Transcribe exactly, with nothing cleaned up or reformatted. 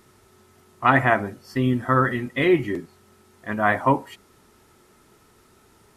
I haven't seen her in ages, and I hope she